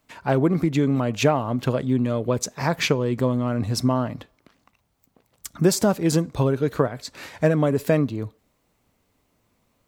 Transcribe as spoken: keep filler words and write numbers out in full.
I wouldn't be doing my job to let you know what's actually going on in his mind. This stuff isn't politically correct, and it might offend you.